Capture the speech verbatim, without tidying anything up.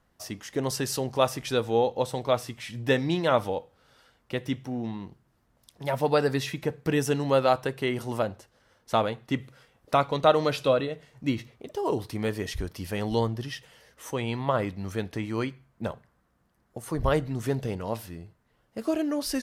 clássicos, que eu não sei se são clássicos da avó ou são clássicos da minha avó. Que é tipo... Minha avó, bué da vez, fica presa numa data que é irrelevante. Sabem? Tipo, está a contar uma história, diz... Então, a última vez que eu estive em Londres foi em maio de noventa e oito... Não. Ou foi maio de noventa e nove? Agora não sei